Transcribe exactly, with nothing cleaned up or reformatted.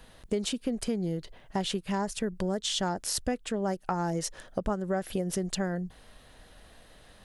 Then she continued, as she cast her bloodshot, spectre-like eyes upon the ruffians in turn.